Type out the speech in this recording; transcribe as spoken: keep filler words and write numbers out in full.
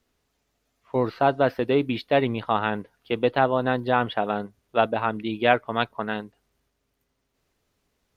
فرصت و صدای بیشتری می‌خواهند که بتوانند جمع شوند و به همدیگر کمک کنند.